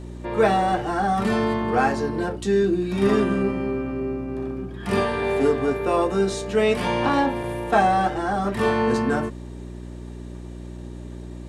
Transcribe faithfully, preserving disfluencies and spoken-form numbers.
ground, rising up to you, filled with all the strength I've found. There's nothing